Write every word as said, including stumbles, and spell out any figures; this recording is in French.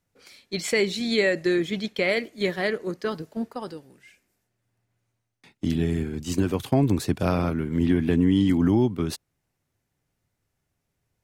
Il s'agit de Judicaël Hirel, auteur de Concorde rouge. Il est dix-neuf heures trente, donc c'est pas le milieu de la nuit ou l'aube.